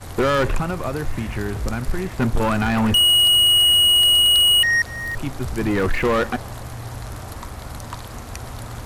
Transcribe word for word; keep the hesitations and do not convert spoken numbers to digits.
There are a ton of other features, but I'm pretty simple and I only keep this video short.